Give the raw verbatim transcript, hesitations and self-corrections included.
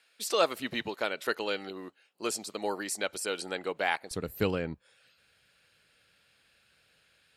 We still have a few people kind of trickle in who listen to the more recent episodes and then go back and sort of fill in.